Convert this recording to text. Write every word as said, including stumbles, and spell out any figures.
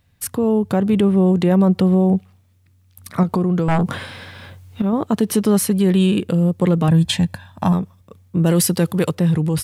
karbidovou, diamantovou a korundovou. Jo? A teď se to zase dělí uh, podle barvíček a berou se to jakoby o té hrubosti.